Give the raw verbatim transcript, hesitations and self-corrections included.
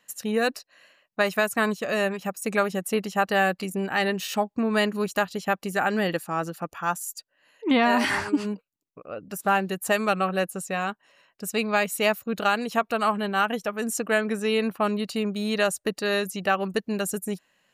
frustriert, weil ich weiß gar nicht, äh, ich habe es dir, glaube ich, erzählt, ich hatte ja diesen einen Schockmoment, wo ich dachte, ich habe diese Anmeldephase verpasst. Ja. Ähm, das war im Dezember noch letztes Jahr. Deswegen war ich sehr früh dran. Ich habe dann auch eine Nachricht auf Instagram gesehen von U T M B, dass bitte sie darum bitten, das jetzt nicht